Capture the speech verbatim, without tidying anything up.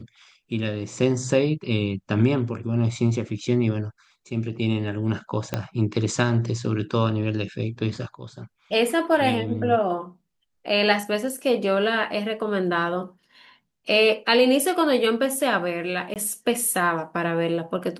Y la de sense eight eh, también, porque bueno, es ciencia ficción y bueno, siempre tienen algunas cosas interesantes, sobre todo a nivel de efecto y esas cosas. Esa, por Em, ejemplo, eh, las veces que yo la he recomendado, eh, al inicio cuando yo empecé a verla, es pesada para verla, porque